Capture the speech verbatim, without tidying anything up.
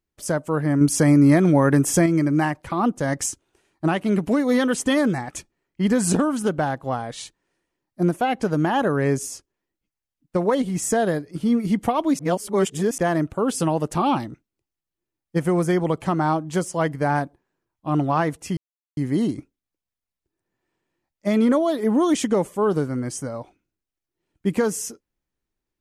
upset for him saying the N-word and saying it in that context, and I can completely understand that. He deserves the backlash. And the fact of the matter is, the way he said it, he, he probably was just that in person all the time if it was able to come out just like that on live T V. And you know what? It really should go further than this, though. Because